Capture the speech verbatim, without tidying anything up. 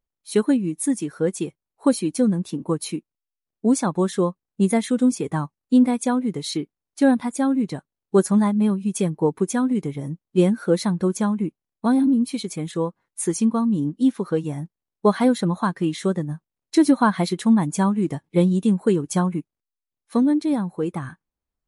学会与自己和解，或许就能挺过去。吴晓波说，你在书中写道，应该焦虑的事，就让他焦虑着。我从来没有遇见过不焦虑的人，连和尚都焦虑。王阳明去世前说，此心光明，亦复何言？我还有什么话可以说的呢？这句话还是充满焦虑的，人一定会有焦虑。冯仑这样回答，